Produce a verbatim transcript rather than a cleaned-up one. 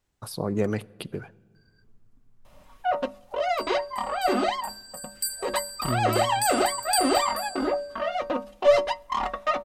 Nasıl o yemek gibi mi? Hmm.